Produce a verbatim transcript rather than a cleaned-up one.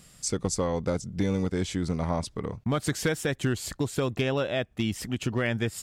sickle cell that's dealing with issues in the hospital. Much success at your sickle cell gala at the Signature Grand this